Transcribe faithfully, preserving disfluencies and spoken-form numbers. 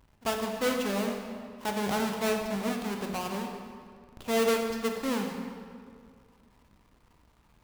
Barkilphedro, having uncloaked and emptied the bottle, carried it to the queen.